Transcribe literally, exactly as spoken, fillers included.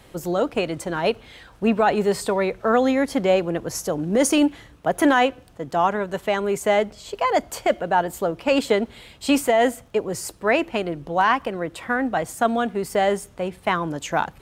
was located tonight. We brought you this story earlier today when it was still missing, but tonight the daughter of the family said she got a tip about its location. She says it was spray painted black and returned by someone who says they found the truck.